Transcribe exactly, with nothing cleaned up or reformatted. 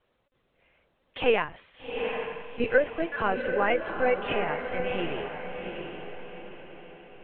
Chaos. The earthquake caused widespread chaos in Haiti.